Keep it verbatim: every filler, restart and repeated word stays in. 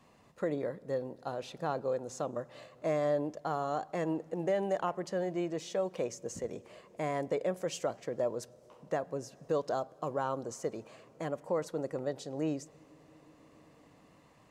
prettier than uh, Chicago in the summer, and, uh, and and then the opportunity to showcase the city and the infrastructure that was that was built up around the city, and of course when the convention leaves,